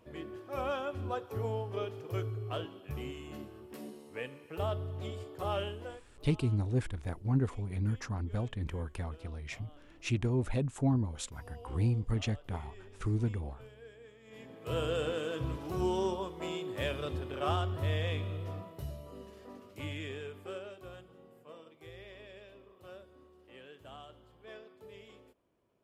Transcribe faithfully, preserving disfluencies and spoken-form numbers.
Mit hem wat jonge druk alt lief, wenn platt ich kalle. Taking the lift of that wonderful inertron belt into her calculation, she dove head foremost like a green projectile through the door. Wo mein Herz dran hängt, ihr würden vergehren, till dat wird nicht